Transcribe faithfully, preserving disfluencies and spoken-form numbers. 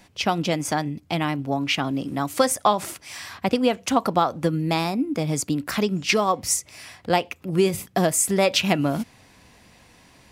Cheong Jen Sun, and I'm Wong Shao Ning. Now, first off, I think we have to talk about the man that has been cutting jobs like with a sledgehammer.